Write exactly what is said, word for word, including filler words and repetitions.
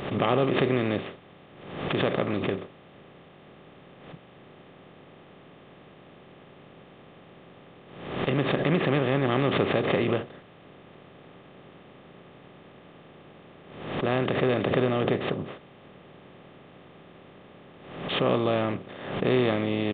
بعربي سجن الناس، مفيش أكتر من كده. إيمي سمير غانم عاملة مسلسلات كئيبة. لا انت كده انت كده ناوي تكسب ان شاء الله يا عم. ايه يعني